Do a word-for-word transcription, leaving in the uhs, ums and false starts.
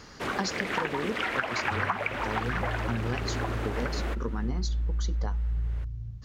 Ha estat traduït al castellà, italià, anglès, portuguès, romanès, occità.